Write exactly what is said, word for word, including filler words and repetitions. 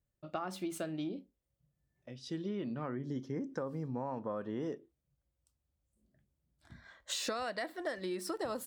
a bus recently? Actually, not really. Can you tell me more about it? Sure, definitely. So there was